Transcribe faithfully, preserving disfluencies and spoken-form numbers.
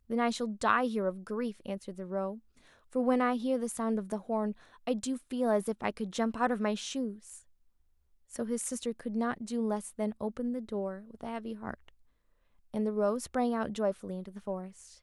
Then I shall die here of grief, answered the roe. For when I hear the sound of the horn, I do feel as if I could jump out of my shoes. So his sister could not do less than open the door with a heavy heart, and the roe sprang out joyfully into the forest.